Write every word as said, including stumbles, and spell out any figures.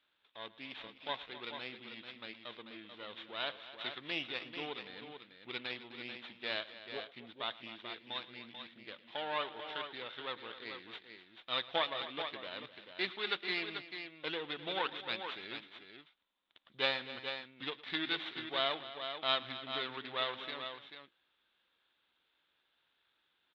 are decent, plus they would enable you to make other moves elsewhere. So for me, getting Gordon in would enable me to get Watkins back easy. It might mean that you can get Porro or Trippier, whoever it is. And I quite like the look of them. If we're looking a little bit more expensive, then we've got Kudus as well, um, who's been doing really well.